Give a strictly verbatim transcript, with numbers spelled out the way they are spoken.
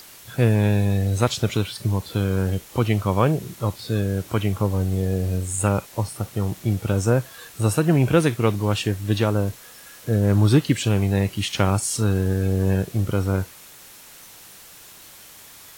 Zacznę przede wszystkim od podziękowań, od podziękowań za ostatnią imprezę. Za ostatnią imprezę, która odbyła się w Wydziale Muzyki, przynajmniej na jakiś czas. Imprezę